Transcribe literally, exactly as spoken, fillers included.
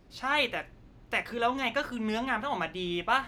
ใช่แต่แต่คือแล้วไงก็คือเนื้องานต้องออกมาดีปะ